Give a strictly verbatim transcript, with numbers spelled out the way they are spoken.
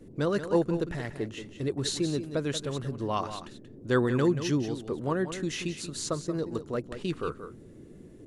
Melek opened the package, and it was seen that Featherstone had lost. There were no jewels, but one or two sheets of something that looked like paper.